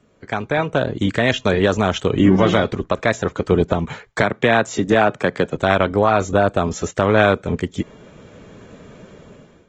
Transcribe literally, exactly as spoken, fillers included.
контента. И, конечно, я знаю, что и уважаю труд подкастеров, которые там корпят, сидят, как этот аэроглаз, да, там составляют там какие-то